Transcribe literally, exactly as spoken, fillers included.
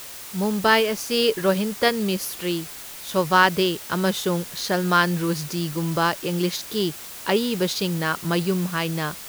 ꯃꯨꯝꯕꯥꯏ ꯑꯁꯤ ꯔꯣꯍꯤꯟꯇꯟ ꯃꯤꯁꯇ꯭ꯔꯤ, ꯁꯣꯚꯥ ꯗꯦ ꯑꯃꯁꯨꯡ ꯁꯜꯃꯥꯟ ꯔꯨꯁꯗꯤꯒꯨꯝꯕ ꯏꯪꯂꯤꯁꯀꯤ ꯑꯏꯕꯁꯤꯡꯅ ꯃꯌꯨꯝ ꯍꯥꯏꯅ